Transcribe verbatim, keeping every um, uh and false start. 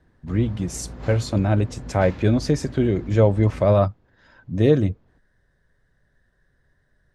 Briggs Personality Type. Eu não sei se tu já ouviu falar dele.